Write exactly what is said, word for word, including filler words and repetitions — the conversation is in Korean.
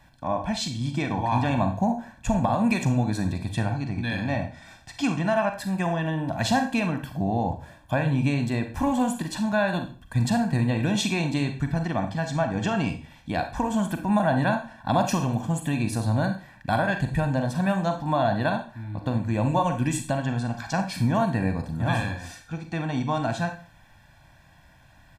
어, 팔십이 개로 와. 굉장히 많고 총 사십 개 종목에서 이제 개최를 하게 되기 네. 때문에 특히 우리나라 같은 경우에는 아시안 게임을 두고 과연 이게 이제 프로 선수들이 참가해도 괜찮은 대회냐 이런 식의 이제 불판들이 많긴 하지만 여전히 이 프로 선수들뿐만 아니라 아마추어 종목 선수들에게 있어서는 나라를 대표한다는 사명감뿐만 아니라 음. 어떤 그 영광을 누릴 수 있다는 점에서는 가장 중요한 대회거든요. 네. 그렇기 때문에 이번 아시안